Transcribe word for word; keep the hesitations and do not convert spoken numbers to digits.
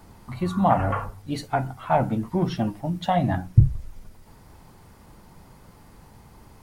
His mother is an Harbin Russian from China.